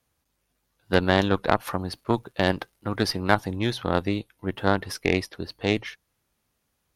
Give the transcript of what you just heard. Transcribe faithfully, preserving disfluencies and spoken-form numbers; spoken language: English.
The man looked up from his book and, noticing nothing newsworthy, returned his gaze to his page.